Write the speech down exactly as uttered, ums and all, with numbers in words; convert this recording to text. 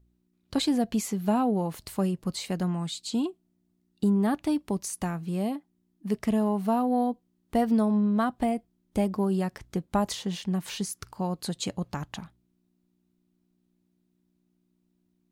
To się zapisywało w twojej podświadomości i na tej podstawie wykreowało pewną mapę tego, jak ty patrzysz na wszystko, co cię otacza.